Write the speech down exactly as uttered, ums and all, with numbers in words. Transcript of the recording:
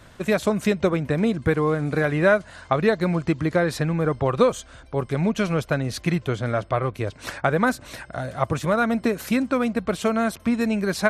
Son ciento veinte mil, pero en realidad habría que multiplicar ese número por dos, porque muchos no están inscritos en las parroquias. Además, aproximadamente ciento veinte personas piden ingresar